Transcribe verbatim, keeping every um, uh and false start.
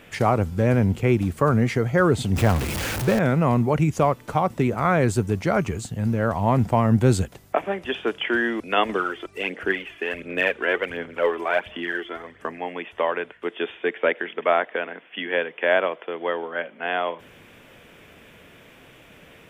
Shot of Ben and Katie Furnish of Harrison County. Ben on what he thought caught the eyes of the judges in their on-farm visit. I think just a true numbers increase in net revenue over the last years, um, from when we started with just six acres of tobacco and a few head of cattle to where we're at now.